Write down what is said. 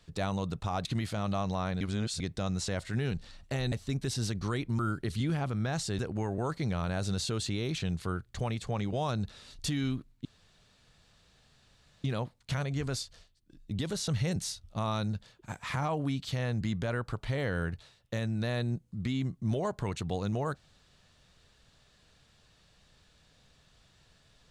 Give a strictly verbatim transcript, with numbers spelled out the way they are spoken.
Download the pod. It can be found online. It was going to get done this afternoon. And I think this is a great move. If you have a message that we're working on as an association for twenty twenty-one to, you know, kind of give us, give us some hints on how we can be better prepared and then be more approachable and more